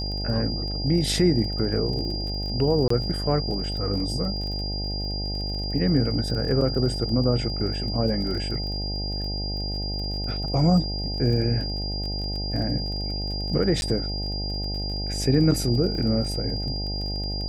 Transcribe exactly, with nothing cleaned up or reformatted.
Yani bir şeydik böyle, doğal olarak bir fark oluştu aramızda. Bilemiyorum, mesela ev arkadaşlarımla daha çok görüşürüm, halen görüşürüm. Ama e, yani böyle işte. Senin nasıldı üniversite hayatın?